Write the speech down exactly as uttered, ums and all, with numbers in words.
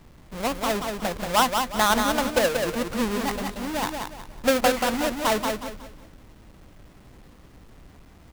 หรือว่าไฟหมายถึงว่าน้ำที่มันเกิดอยู่ที่พื้นน่ะมันเชื่อมึงไปทำให้ไฟ